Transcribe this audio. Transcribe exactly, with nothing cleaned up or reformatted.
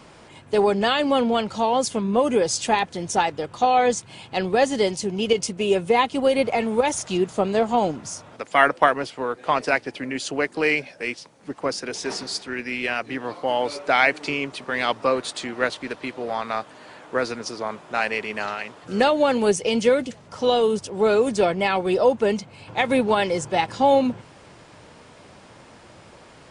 There were nine one one calls from motorists trapped inside their cars and residents who needed to be evacuated and rescued from their homes. The fire departments were contacted through New Sewickley. They requested assistance through the uh, Beaver Falls dive team to bring out boats to rescue the people on uh, residences on nine eighty-nine. No one was injured. Closed roads are now reopened. Everyone is back home.